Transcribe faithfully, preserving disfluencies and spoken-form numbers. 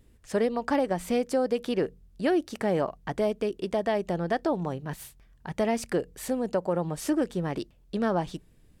それも彼が成長できる良い機会を与えていただいたのだと思います。新しく住むところもすぐ決まり、今は引っ